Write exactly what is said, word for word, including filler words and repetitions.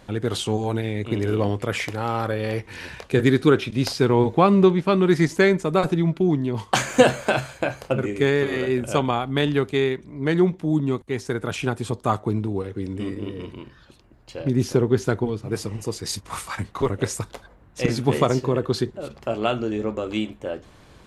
alle persone, quindi le dovevamo trascinare, che addirittura ci dissero quando vi fanno resistenza dategli un pugno, perché insomma meglio, che, meglio un pugno che essere trascinati sott'acqua in due, quindi mm-hmm. certo. mi dissero questa cosa. Adesso non so se si può fare ancora questa, se e si invece, può fare ancora così. Parlando di roba vintage,